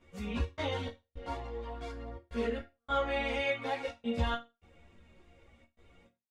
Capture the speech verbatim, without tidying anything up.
फिर